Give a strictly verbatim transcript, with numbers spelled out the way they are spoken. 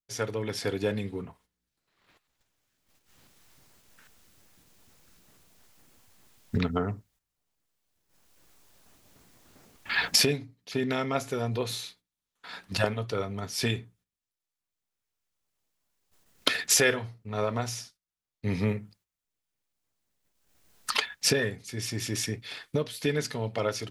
Ser doble cero, ya ninguno. Ajá. Sí, sí, nada más te dan dos. Ya no te dan más. Sí, cero, nada más. Ujú. Sí, sí, sí, sí, sí. No, pues tienes como para